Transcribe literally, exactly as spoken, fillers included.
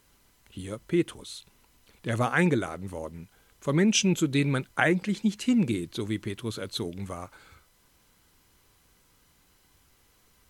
Hier Petrus. Der war eingeladen worden, von Menschen, zu denen man eigentlich nicht hingeht, so wie Petrus erzogen war.